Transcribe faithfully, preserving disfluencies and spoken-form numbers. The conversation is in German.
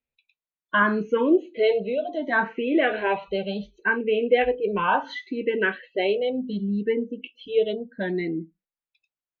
Ansonsten würde der fehlerhafte Rechtsanwender die Maßstäbe nach seinem Belieben diktieren können.